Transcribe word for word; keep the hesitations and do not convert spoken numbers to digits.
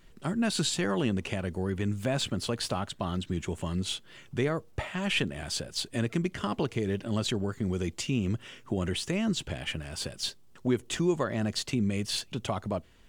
aren't necessarily in the category of investments like stocks, bonds, mutual funds. They are passion assets, and it can be complicated unless you're working with a team who understands passion assets. We have two of our Annex teammates to talk about